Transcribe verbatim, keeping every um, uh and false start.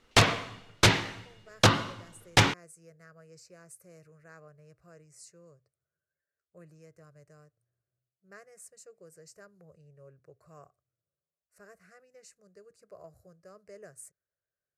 اون وقتی به دسته تزیین نمایشی از تهرون روانه پاریس شد. اولی ادامه داد: من اسمشو گذاشتم معین البکا. فقط همینش مونده بود که با آخوندان بلاسه.